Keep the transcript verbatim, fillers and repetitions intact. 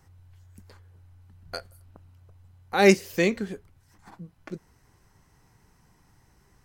I think